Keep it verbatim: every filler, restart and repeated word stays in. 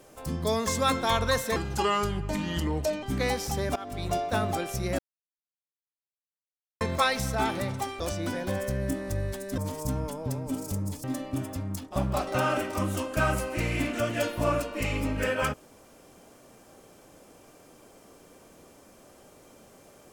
con su atardecer tranquilo que se va pintando el cielo, el paisaje tosibelero. Ampatar con su castillo y el fortín de la